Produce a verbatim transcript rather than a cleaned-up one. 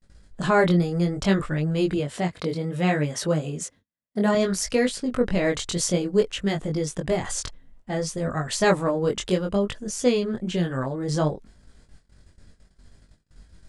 Hardening and tempering may be effected in various ways, and I am scarcely prepared to say which method is the best, as there are several which give about the same general result.